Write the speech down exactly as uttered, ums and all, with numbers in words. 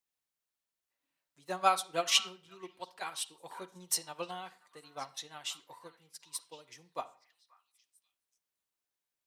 Vítám vás u dalšího dílu podcastu Ochotníci na vlnách, který vám přináší ochotnický spolek Žumpa.